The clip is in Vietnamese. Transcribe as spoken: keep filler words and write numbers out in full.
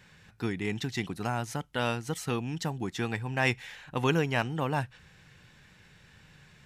gửi đến chương trình của chúng ta rất rất sớm trong buổi trưa ngày hôm nay với lời nhắn đó là